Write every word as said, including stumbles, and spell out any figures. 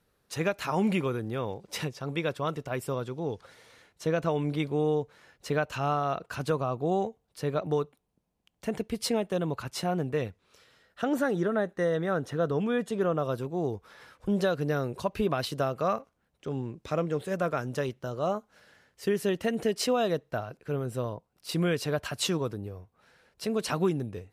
제가 다 옮기거든요. 제 장비가 저한테 다 있어가지고 제가 다 옮기고 제가 다 가져가고 제가 뭐 텐트 피칭할 때는 뭐 같이 하는데 항상 일어날 때면 제가 너무 일찍 일어나가지고 혼자 그냥 커피 마시다가 좀 바람 좀 쐬다가 앉아있다가 슬슬 텐트 치워야겠다 그러면서 짐을 제가 다 치우거든요. 친구 자고 있는데